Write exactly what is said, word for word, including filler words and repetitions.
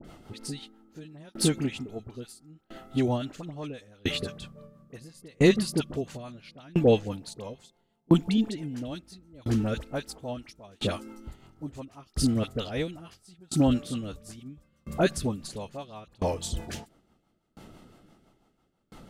sich für den herzöglichen Obristen Johann von Holle errichtet. Es ist der älteste profane Steinbau Wunsdorfs und diente im neunzehnten Jahrhundert als Kornspeicher und von achtzehnhundertdreiundachtzig bis neunzehnhundertsieben als Wunsdorfer Rathaus.